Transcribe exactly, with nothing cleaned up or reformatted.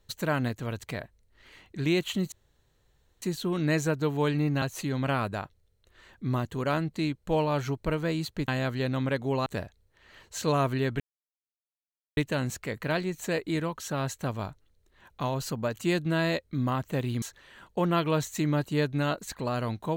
strane tvrtke. Liječnici su nezadovoljni načinom rada. Maturanti polažu prve ispite najavljenom regulate. Slavlje britanske kraljice i rok sastava. A osoba tjedna je Mater Ims. O naglascima tjedna s Klarom Kovač